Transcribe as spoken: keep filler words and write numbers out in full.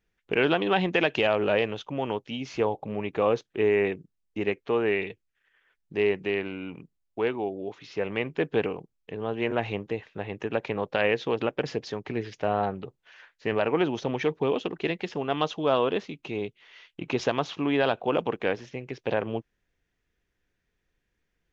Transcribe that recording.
Pero es la misma gente la que habla, ¿eh? No es como noticia o comunicado es- eh, directo de, de- del juego u oficialmente, pero es más bien la gente. La gente es la que nota eso, es la percepción que les está dando. Sin embargo, les gusta mucho el juego, solo quieren que se unan más jugadores y que, y que sea más fluida la cola, porque a veces tienen que esperar mucho.